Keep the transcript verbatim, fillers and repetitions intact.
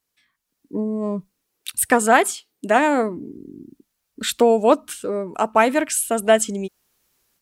сказать, да, что вот Apiverx с создателями